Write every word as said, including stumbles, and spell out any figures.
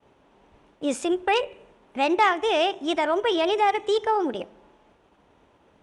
இது சிம்பிள். ரெண்டாவது, இதை ரொம்ப எளிதாக தீர்க்கவும் முடியும்.